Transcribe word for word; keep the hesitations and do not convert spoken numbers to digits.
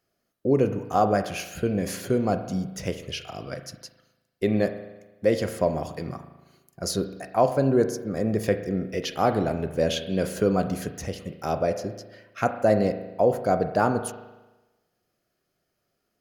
oder du arbeitest für eine Firma, die technisch arbeitet. In welcher Form auch immer. Also auch wenn du jetzt im Endeffekt im H R gelandet wärst, in einer Firma, die für Technik arbeitet, hat deine Aufgabe damit zu